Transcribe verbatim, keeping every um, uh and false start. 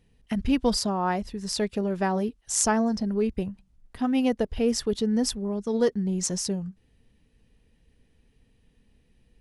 And people saw I through the circular valley, silent and weeping, coming at the pace which in this world the litanies assume.